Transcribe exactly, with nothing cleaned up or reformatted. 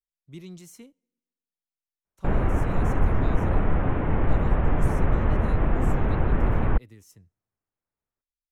Birincisi, ta siyasete hazıra, Allah'ın müslimine de bu suretle tefhim edilsin.